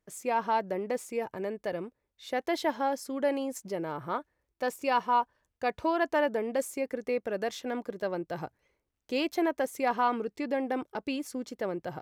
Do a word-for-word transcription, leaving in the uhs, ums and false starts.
अस्याः दण्डस्य अनन्तरं शतशः सूडनीस् जनाः तस्याः कठोरतरदण्डस्य कृते प्रदर्शनं कृतवन्तः, केचन तस्याः मृत्युदण्डम् अपि सूचितवन्तः।